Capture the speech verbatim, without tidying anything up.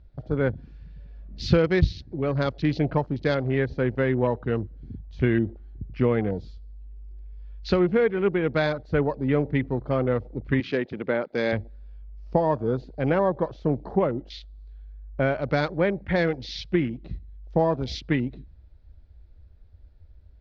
After the service, we'll have teas and coffees down here, so you're very welcome to join us. So we've heard a little bit about uh, what the young people kind of appreciated about their fathers, and now I've got some quotes uh, about when parents speak, fathers speak,